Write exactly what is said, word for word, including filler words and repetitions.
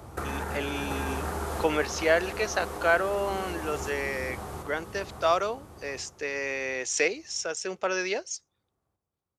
El, el comercial que sacaron los de Grand Theft Auto, este, seis, hace un par de días.